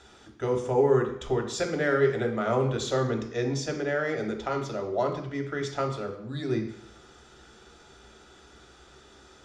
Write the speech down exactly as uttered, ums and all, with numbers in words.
go forward towards seminary and in my own discernment in seminary, and the times that I wanted to be a priest, times that I really